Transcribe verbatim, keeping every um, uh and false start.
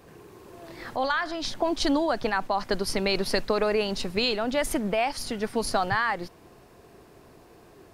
Olá, a gente continua aqui na porta do Cimeiro, setor Oriente Villa, onde esse déficit de funcionários